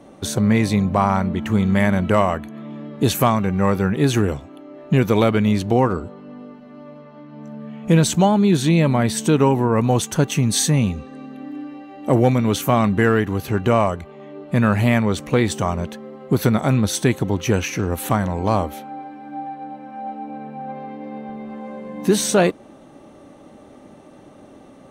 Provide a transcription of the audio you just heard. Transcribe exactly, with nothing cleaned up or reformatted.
This amazing bond between man and dog is found in northern Israel, near the Lebanese border. In a small museum, I stood over a most touching scene. A woman was found buried with her dog, and her hand was placed on it with an unmistakable gesture of final love. This site